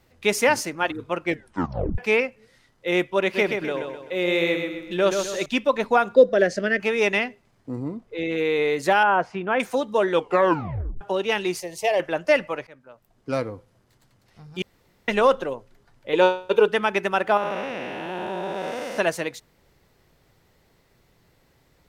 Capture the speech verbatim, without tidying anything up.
¿Qué se hace, Mario? Porque que, eh, por ejemplo, eh, los equipos que juegan Copa la semana que viene, uh-huh. eh, ya si no hay fútbol local, podrían licenciar el plantel, por ejemplo. Claro. Uh-huh. Y es lo otro. El otro tema que te marcaba la selección